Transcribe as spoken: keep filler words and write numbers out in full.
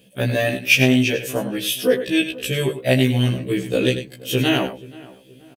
and then change it from restricted to anyone with the link. So now,